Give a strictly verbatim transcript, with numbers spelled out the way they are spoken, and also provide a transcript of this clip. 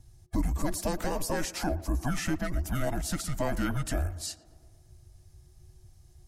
Doodleclips.com slash trump for free shipping and three hundred sixty-five day returns.